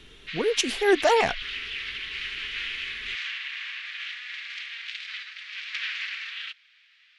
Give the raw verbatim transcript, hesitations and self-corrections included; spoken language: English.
Where'd you hear that?